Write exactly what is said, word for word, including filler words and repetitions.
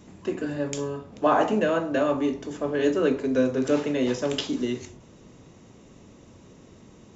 take a hammer !wah! I think that one that one a bit too far fetched later the the the girl think that you are some kid leh